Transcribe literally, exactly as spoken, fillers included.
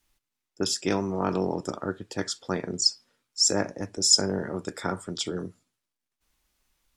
The scale model of the architect's plans sat at the center of the conference room.